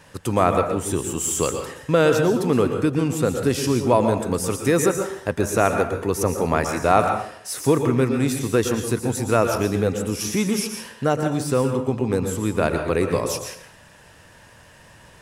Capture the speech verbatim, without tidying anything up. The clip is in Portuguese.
retomada pelo seu sucessor. Mas na última noite, Pedro Nuno Santos deixou igualmente uma certeza, a pensar na população com mais idade: se for primeiro-ministro, deixam de ser considerados os rendimentos dos filhos na atribuição do complemento solidário para idosos.